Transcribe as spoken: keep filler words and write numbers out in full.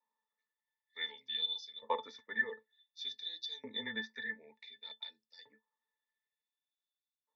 redondeadas en la parte superior, se estrechan en el extremo que da al tallo.